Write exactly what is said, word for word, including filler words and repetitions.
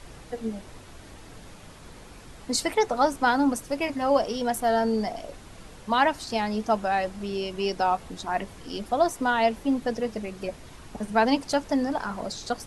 مش فكرة غصب عنهم، بس فكرة اللي هو ايه مثلا، معرفش يعني طبع بي بيضعف، مش عارف ايه، خلاص ما عارفين فطرة الرجال. بس بعدين اكتشفت ان لا، هو الشخص